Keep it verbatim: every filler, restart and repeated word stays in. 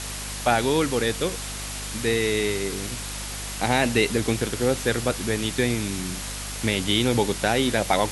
pago el boleto de, ajá, de- del concierto que va a hacer Bad- Benito en Medellín o en Bogotá y la pago